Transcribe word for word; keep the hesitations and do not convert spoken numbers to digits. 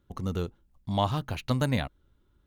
നോക്കുന്നത് മഹാകഷ്ടം തന്നെയാണ്.